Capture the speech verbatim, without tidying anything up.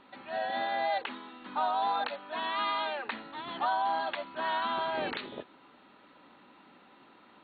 Good all the time, all the time.